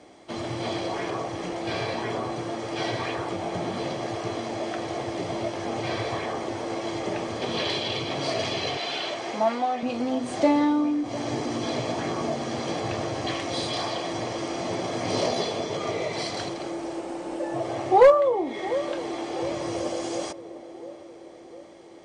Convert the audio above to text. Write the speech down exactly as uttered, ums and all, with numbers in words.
One more hit needs down.